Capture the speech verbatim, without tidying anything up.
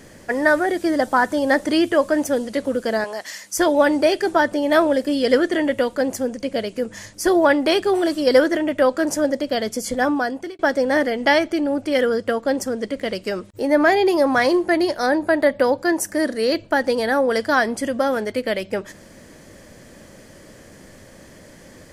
One ஹவருக்கு இதில் பார்த்தீங்கன்னா த்ரீ டோக்கன்ஸ் வந்துட்டு கொடுக்குறாங்க. ஸோ ஒன் டேக்கு பார்த்தீங்கன்னா உங்களுக்கு எழுபத்தி ரெண்டு டோக்கன்ஸ் வந்துட்டு கிடைக்கும். ஸோ ஒன் டேக்கு உங்களுக்கு எழுபத்தி ரெண்டு டோக்கன்ஸ் வந்துட்டு கிடைச்சிச்சுன்னா மந்த்லி பார்த்தீங்கன்னா ரெண்டாயிரத்தி நூற்றி அறுபது டோக்கன்ஸ் வந்துட்டு கிடைக்கும். இந்த மாதிரி நீங்கள் மைண்ட் பண்ணி ஏர்ன் பண்ணுற டோக்கன்ஸ்க்கு ரேட் பார்த்தீங்கன்னா உங்களுக்கு அஞ்சு ரூபாய் வந்துட்டு கிடைக்கும்.